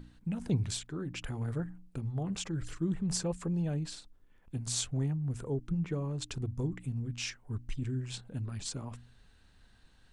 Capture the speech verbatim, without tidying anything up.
Nothing discouraged, however, the monster threw himself from the ice and swam with open jaws to the boat in which were Peters and myself.